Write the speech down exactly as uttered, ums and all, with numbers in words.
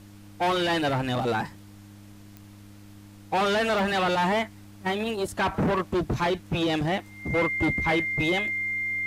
Online रहने वाला है, ऑनलाइन रहने वाला है। टाइमिंग इसका four to five P M है, four to five P M